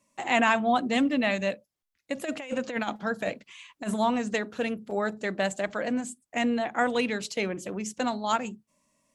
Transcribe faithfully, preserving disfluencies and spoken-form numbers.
And I want them to know that it's okay that they're not perfect, as long as they're putting forth their best effort, and this, and our leaders too. And so we spent a lot of